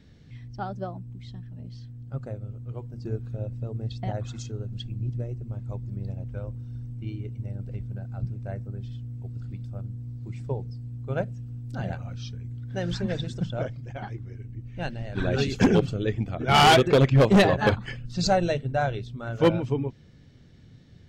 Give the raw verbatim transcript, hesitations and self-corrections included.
Terwijl het wel een push zijn geweest. Oké, okay, er ook natuurlijk uh, veel mensen thuis ja. die zullen het misschien niet weten, maar ik hoop de meerderheid wel, die in Nederland een van de autoriteiten is op het gebied van push-volt. Correct? Nou ja, ja zeker. Nee, misschien is het toch zo? Ja, ik weet het niet. Ja, nee, ja, de lijstjes voorop zijn legendarisch. Ja, dat kan ik je wel verklappen. Ja, nou, ze zijn legendarisch, maar... Voor uh, me, voor me.